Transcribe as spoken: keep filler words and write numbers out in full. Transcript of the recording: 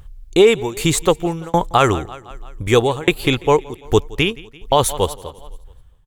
এই বৈশিষ্ট্যপূৰ্ণ আৰু ব্যৱহাৰিক শিল্পৰ উৎপত্তি অস্পষ্ট।